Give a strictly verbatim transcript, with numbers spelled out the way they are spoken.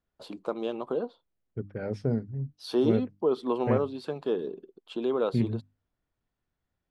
Brasil también, ¿no crees? ¿Qué te hace? Bueno, Sí, pues los números dicen que Chile y Brasil. Chile.